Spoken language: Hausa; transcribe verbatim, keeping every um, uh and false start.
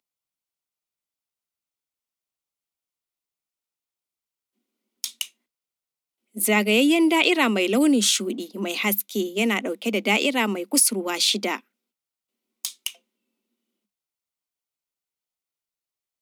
Zagayayyen da'ira mai launin shuɗi mai haske yana ɗauke da da'ira mai kusurwa shida.